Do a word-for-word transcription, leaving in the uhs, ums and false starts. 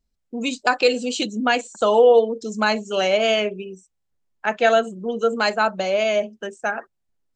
aqueles vestidos mais soltos, mais leves, aquelas blusas mais abertas, sabe?